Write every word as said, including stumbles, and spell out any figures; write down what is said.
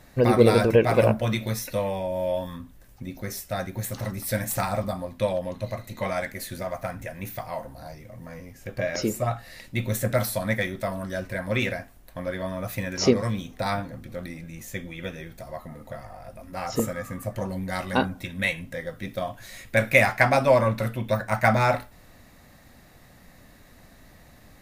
Una di quelle che Parla, ti dovrei parla un recuperare. po' di questo, di questa, di questa tradizione sarda molto, molto particolare che si usava tanti anni fa, ormai, ormai si è Sì, persa, di queste persone che aiutavano gli altri a morire. Quando arrivavano alla fine della sì, loro vita, capito, li, li seguiva e li aiutava comunque ad sì. andarsene senza prolungarle Ah, inutilmente, capito? Perché a Cabador, oltretutto, a Cabar